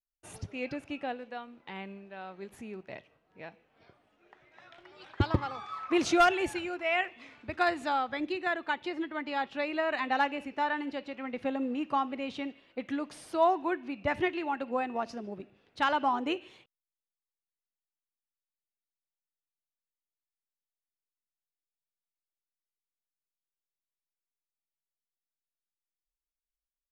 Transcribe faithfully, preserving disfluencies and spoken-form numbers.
Theaters ki kaludam, and uh, we'll see you there. Yeah. Hello, hello. We'll surely see you there because uh, Venki garu cut chesinatuvanti aa trailer and alage Sitara nunchi vacchetuvanti film mee combination, it looks so good. We definitely want to go and watch the movie. Chala baagundi.